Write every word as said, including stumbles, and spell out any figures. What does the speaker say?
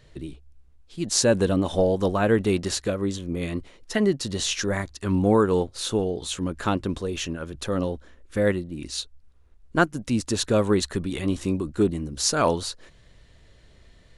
He had said that on the whole, the latter-day discoveries of man tended to distract immortal souls from a contemplation of eternal verities. Not that these discoveries could be anything but good in themselves,